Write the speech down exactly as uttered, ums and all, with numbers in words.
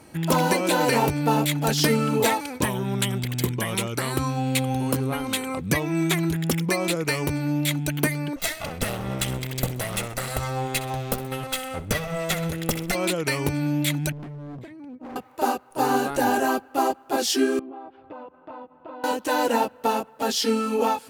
Shoo,